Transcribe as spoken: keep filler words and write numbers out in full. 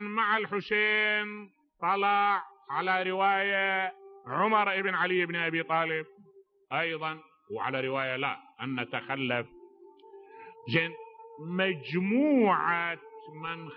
مع الحسين طلع على رواية عمر بن علي بن أبي طالب أيضا، وعلى رواية لا أن تخلف. زين، مجموعة من